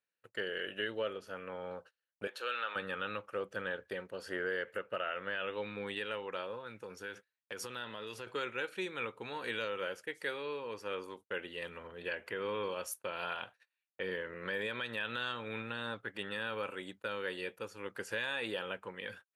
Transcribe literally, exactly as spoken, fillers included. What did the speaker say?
Porque yo igual, o sea, no, de hecho en la mañana no creo tener tiempo así de prepararme algo muy elaborado, entonces eso nada más lo saco del refri y me lo como y la verdad es que quedo, o sea, súper lleno, ya quedo hasta eh, media mañana una pequeña barriguita o galletas o lo que sea y ya en la comida.